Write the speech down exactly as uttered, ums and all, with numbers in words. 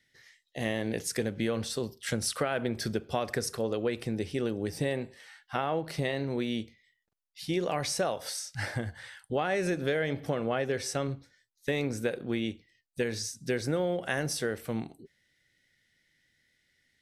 and it's going to be also transcribed into the podcast called Awaken the Healer Within. How can we heal ourselves? Why is it very important? Why there's some things that we, there's, there's no answer from